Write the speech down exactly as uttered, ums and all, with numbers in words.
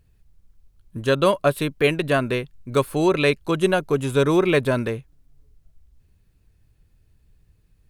ਜਦੋਂ ਅਸੀਂ ਪਿੰਡ ਜਾਂਦੇ ਗ਼ਫੂਰ ਲਈ ਕੁਝ ਨਾ ਕੁਝ ਜ਼ਰੂਰ ਲਿਜਾਂਦੇ.